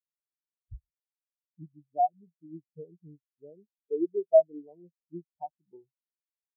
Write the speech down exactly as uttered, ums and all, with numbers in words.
He decided to return to his friend, stable by the longest route possible.